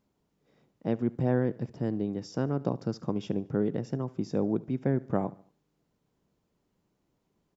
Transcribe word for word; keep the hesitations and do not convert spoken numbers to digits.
every parent attending their son or daughter's commissioning parade as an officer would be very proud